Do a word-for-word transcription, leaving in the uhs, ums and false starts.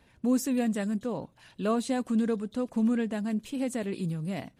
모스 위원장은 또 러시아 군으로부터 고문을 당한 피해자를 인용해